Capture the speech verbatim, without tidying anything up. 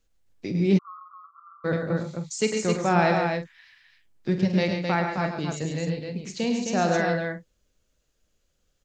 we or, or six or five, we can make five copies and then exchange each other.